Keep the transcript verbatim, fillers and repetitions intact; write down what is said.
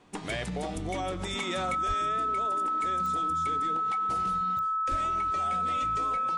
Me pongo al día de lo que sucedió.